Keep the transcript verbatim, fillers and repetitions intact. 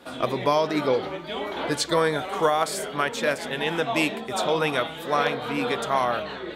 of a bald eagle that's going across my chest, and in the beak it's holding a flying V guitar.